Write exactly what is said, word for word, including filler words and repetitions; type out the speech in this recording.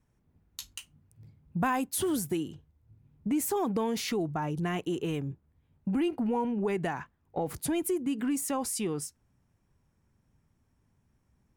by tuesday di sun don show by nine a m bring warm weather of twenty degrees celsius